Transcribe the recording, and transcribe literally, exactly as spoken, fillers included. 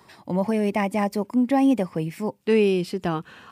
我们会为大家做更专业的回复。对，是的。